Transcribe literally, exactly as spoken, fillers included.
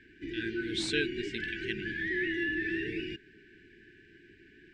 I certainly think you can.